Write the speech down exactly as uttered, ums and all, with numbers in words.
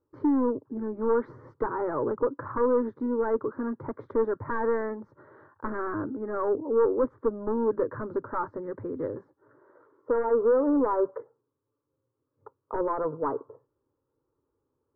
to, you know, your style. Like, what colors do you like? What kind of textures or patterns? Um, you know, what's the mood that comes across in your pages? So I really like a lot of white.